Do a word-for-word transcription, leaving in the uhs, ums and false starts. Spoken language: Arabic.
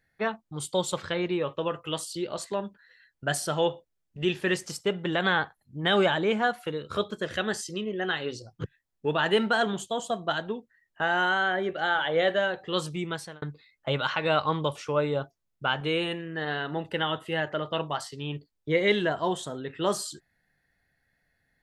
مستوصف خيري يعتبر كلاس سي اصلا. بس اهو دي الفيرست ستيب اللي انا ناوي عليها في خطة الخمس سنين اللي انا عايزها. وبعدين بقى المستوصف بعده هيبقى عيادة كلاس بي مثلا، هيبقى حاجة انضف شوية. بعدين آه، ممكن اقعد فيها ثلاث اربع سنين، يا الا اوصل لكلاس